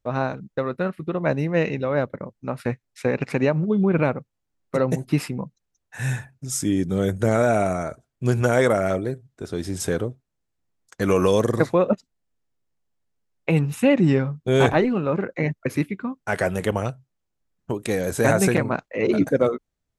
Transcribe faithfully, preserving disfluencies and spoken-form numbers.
Ajá, de pronto en el futuro me anime y lo vea, pero no sé, ser- sería muy, muy raro, pero muchísimo. Sí, no es nada, no es nada agradable, te soy sincero. El olor, ¿Te puedo? ¿En serio? ¿Ha- eh, ¿Hay un olor en específico? a carne quemada, porque a veces Carne hacen, quema. Ey, pero